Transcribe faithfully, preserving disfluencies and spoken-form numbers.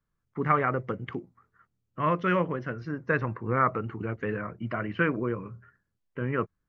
葡萄牙的本土，然后最后回程是再从葡萄牙本土再飞到意大利，所以我有等于有